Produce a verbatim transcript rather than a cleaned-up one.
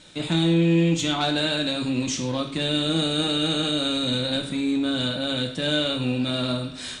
جعل له شركاء فيما آتاهما